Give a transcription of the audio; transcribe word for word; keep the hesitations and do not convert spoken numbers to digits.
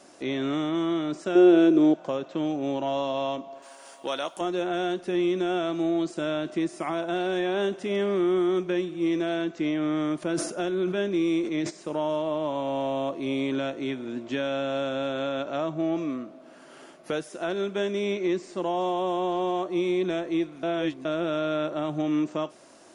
الإنسان قتورا ولقد آتينا موسى تسع آيات بينات فاسأل بني إسرائيل إذ جاءهم فاسأل بني إسرائيل إذ جاءهم فقال